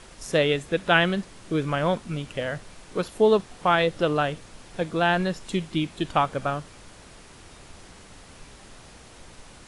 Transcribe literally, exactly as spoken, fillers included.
say is that Diamond, who is my only care, was full of quiet delight, a gladness too deep to talk about.